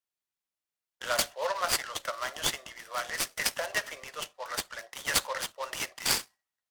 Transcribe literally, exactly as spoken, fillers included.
Las formas y los tamaños individuales están definidos por las plantillas correspondientes.